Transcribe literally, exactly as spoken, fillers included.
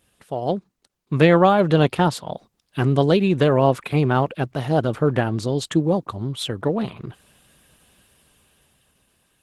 fall, they arrived in a castle, and the lady thereof came out at the head of her damsels to welcome Sir Gawain.